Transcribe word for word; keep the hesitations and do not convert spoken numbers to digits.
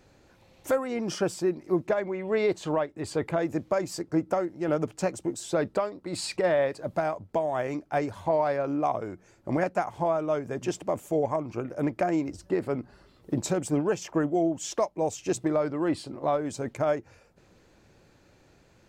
Very interesting. Again, we reiterate this, okay? That basically don't, you know, the textbooks say don't be scared about buying a higher low. And we had that higher low there just above four hundred. And again, it's given in terms of the risk reward, stop loss just below the recent lows, okay?